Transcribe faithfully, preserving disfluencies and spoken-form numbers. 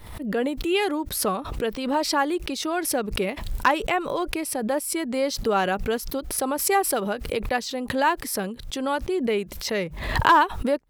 गणितीय रूपसँ प्रतिभाशाली किशोरसभकेँ आई एम ओ के सदस्य देश द्वारा प्रस्तुत समस्यासभक एकटा शृंखलाक सङ्ग चुनौती दैत छै आ व्यक्ति